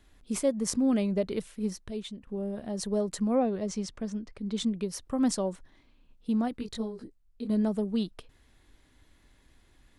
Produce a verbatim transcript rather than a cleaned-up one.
He said this morning that if his patient were as well tomorrow as his present condition gives promise of, he might be told in another week.